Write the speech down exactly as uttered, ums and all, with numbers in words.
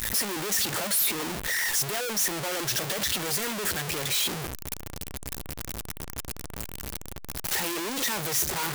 Prosty niebieski kostium z białym symbolem szczoteczki do zębów na piersi. Tajemnicza wyspa.